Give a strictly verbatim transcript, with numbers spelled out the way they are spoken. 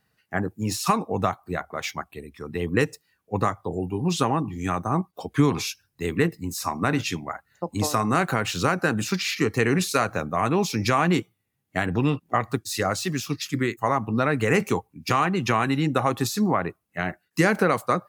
Yani insan odaklı yaklaşmak gerekiyor. Devlet odaklı olduğumuz zaman dünyadan kopuyoruz. Devlet insanlar için var. Çok İnsanlığa doğru. karşı zaten bir suç işliyor. Terörist zaten. Daha ne olsun, cani. Yani bunun artık siyasi bir suç gibi falan bunlara gerek yok. Cani, caniliğin daha ötesi mi var? Yani diğer taraftan